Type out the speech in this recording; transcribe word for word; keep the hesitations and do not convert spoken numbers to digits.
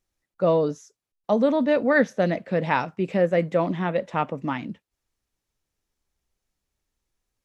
goes a little bit worse than it could have because I don't have it top of mind.